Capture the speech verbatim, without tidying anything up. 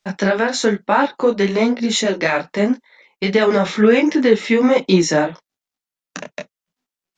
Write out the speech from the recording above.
attraverso il parco dell'Englischer Garten ed è un affluente del fiume Isar.